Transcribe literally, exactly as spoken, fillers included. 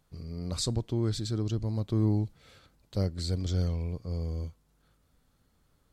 na sobotu, jestli se dobře pamatuju, tak zemřel uh,